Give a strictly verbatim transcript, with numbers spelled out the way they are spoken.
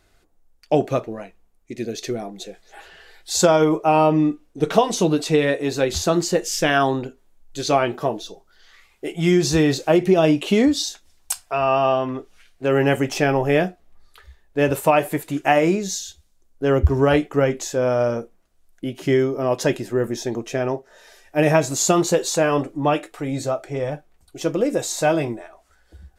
Oh, Purple Rain. He did those two albums here. So um, the console that's here is a Sunset Sound design console. It uses A P I E Qs. Um, they're in every channel here. They're the five fifty A's. They're a great, great uh, E Q, and I'll take you through every single channel. And it has the Sunset Sound mic pre's up here, which I believe they're selling now.